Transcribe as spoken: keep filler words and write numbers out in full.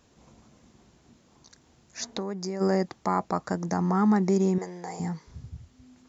что делает папа когда мама беременная